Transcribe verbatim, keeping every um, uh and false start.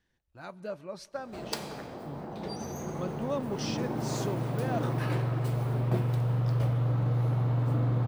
לאו דווקא, לא סתם יש. מדוע משה צווח?